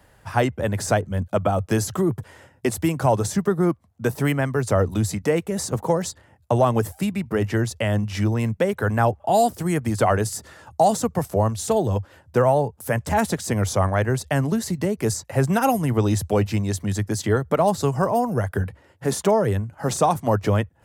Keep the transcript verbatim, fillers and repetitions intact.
hype and excitement about this group. It's being called a supergroup. The three members are Lucy Dacus, of course, along with Phoebe Bridgers and Julian Baker. Now, all three of these artists also perform solo. They're all fantastic singer-songwriters, and Lucy Dacus has not only released Boy Genius music this year, but also her own record, Historian, her sophomore joint,